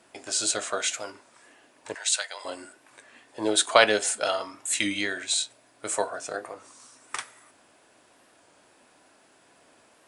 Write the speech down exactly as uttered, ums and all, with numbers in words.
This is her first one, and her second one, and it was quite a um, few years before her third one.